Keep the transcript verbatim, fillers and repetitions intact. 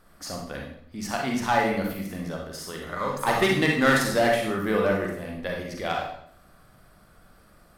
something. He's he's hiding a few things up his sleeve. I, I think Nick Nurse has actually revealed everything that he's got.